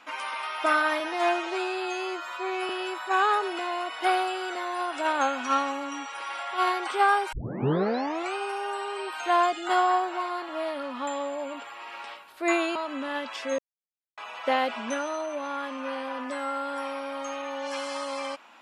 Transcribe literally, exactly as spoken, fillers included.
Finally free from the pain of our home, and just dreams that no one will hold, free from the truth that no one will know.